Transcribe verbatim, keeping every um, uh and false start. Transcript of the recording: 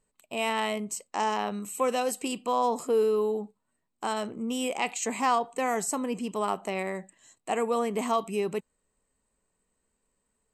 And um, for those people who um, need extra help, there are so many people out there that are willing to help you. But